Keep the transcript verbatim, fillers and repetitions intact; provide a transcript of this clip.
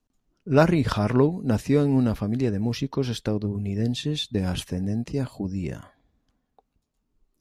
Larry Harlow nació en una familia de músicos estadounidenses de ascendencia judía.